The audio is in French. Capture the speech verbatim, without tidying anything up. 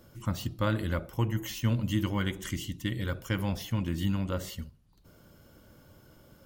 principal est la production d'hydroélectricité et la prévention des inondations.